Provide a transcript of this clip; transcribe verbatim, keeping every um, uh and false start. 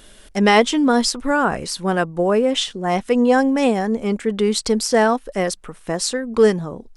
Imagine my surprise when a boyish, laughing young man introduced himself as Professor Glenholdt.